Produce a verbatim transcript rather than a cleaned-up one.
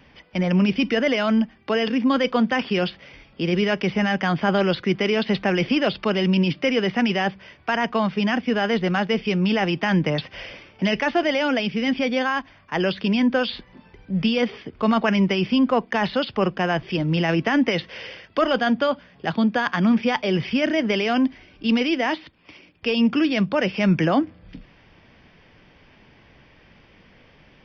en el municipio de León por el ritmo de contagios y debido a que se han alcanzado los criterios establecidos por el Ministerio de Sanidad para confinar ciudades de más de cien mil habitantes. En el caso de León, la incidencia llega a los quinientos diez coma cuarenta y cinco casos por cada cien mil habitantes. Por lo tanto, la Junta anuncia el cierre de León y medidas que incluyen, por ejemplo,